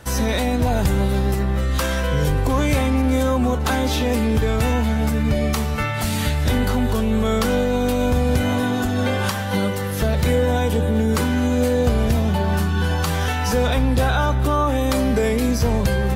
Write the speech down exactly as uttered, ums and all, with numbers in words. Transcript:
Sẽ là lần cuối anh yêu một ai trên đời, anh không còn mơ hoặc phải yêu ai được nữa. Giờ anh đã có em đấy rồi.